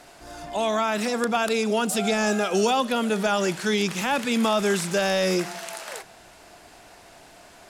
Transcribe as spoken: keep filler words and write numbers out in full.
All right, hey everybody, once again, welcome to Valley Creek. Happy Mother's Day.